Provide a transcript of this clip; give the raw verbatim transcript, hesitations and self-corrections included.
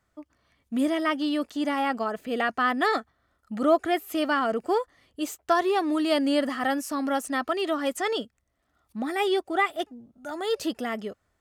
मेरा लागि यो किराया घर फेला पार्न ब्रोकरेज सेवाहरूको स्तरीय मूल्य निर्धारण संरचना पनि रहेछ नि। मलाई यो कुरा एकदमै ठिक लाग्यो।